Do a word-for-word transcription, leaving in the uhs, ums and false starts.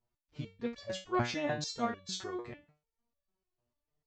He dipped his brush and started stroking.